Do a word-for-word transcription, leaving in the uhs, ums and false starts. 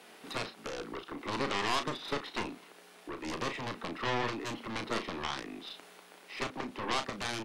The test bed was completed on August sixteenth with the addition of control and instrumentation lines. Shipment to Rocketdyne